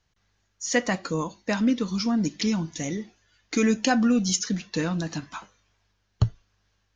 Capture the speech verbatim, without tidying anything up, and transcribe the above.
Cet accord permet de rejoindre des clientèles que le câblo-distributeur n'atteint pas.